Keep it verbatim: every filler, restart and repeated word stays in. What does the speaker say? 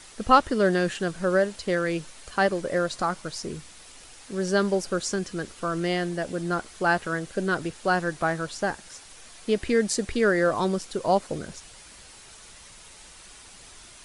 The popular notion of hereditary titled aristocracy resembles her sentiment for a man that would not flatter and could not be flattered by her sex. He appeared superior almost to awfulness.